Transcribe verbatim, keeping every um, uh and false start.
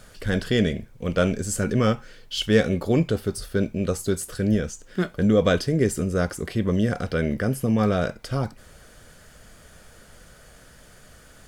kein Training. Und dann ist es halt immer schwer, einen Grund dafür zu finden, dass du jetzt trainierst. Ja. Wenn du aber halt hingehst und sagst, okay, bei mir hat ein ganz normaler Tag